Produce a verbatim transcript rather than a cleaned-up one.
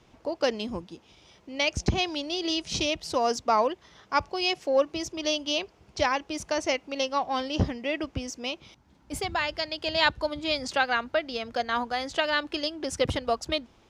को करनी होगी। नेक्स्ट है mini leaf shape sauce bowl. आपको ये फोर पीस मिलेंगे, चार पीस का सेट मिलेगा ओनली हंड्रेड रुपीज़ में। इसे बाय करने के लिए आपको मुझे इंस्टाग्राम पर डीएम करना होगा। इंस्टाग्राम की लिंक डिस्क्रिप्शन बॉक्स में